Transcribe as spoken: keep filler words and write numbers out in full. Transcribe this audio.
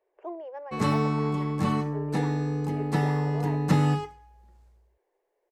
พรุ่งนี้มันวัน